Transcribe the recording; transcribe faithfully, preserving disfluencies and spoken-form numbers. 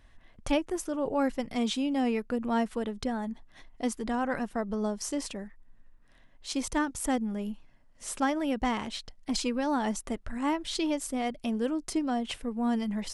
Take this little orphan as you know your good wife would have done, as the daughter of her beloved sister." She stopped suddenly, slightly abashed, as she realized that perhaps she had said a little too much for one in her